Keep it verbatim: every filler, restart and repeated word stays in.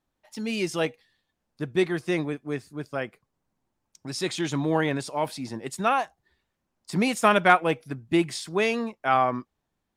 to me is like the bigger thing with, with, with like the Sixers and Morey in this offseason. It's not, to me, it's not about like the big swing. Um,